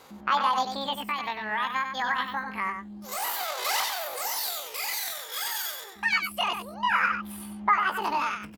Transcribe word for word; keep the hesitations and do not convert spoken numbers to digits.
Hey Daddy, can you just favour and rev up your F one car? That's just nuts! Right, that's enough of that.